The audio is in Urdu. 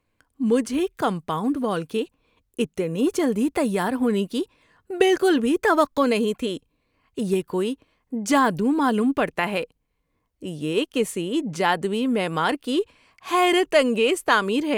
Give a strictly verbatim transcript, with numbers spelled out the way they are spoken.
مجھے کمپاؤنڈ وال کے اتنی جلدی تیار ہونے کی بالکل بھی توقع نہیں تھی – یہ کوئی جادو معلوم پڑتا ہے! یہ کسی جادوئی معمار کی حیرت انگیز تعمیر ہے۔